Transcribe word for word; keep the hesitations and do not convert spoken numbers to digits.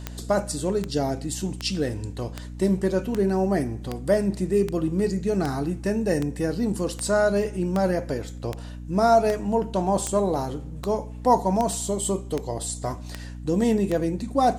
spazi soleggiati sul Cilento, temperature in aumento, venti deboli meridionali tendenti a rinforzare in mare aperto, mare molto mosso al largo, poco mosso sotto costa. Domenica ventiquattro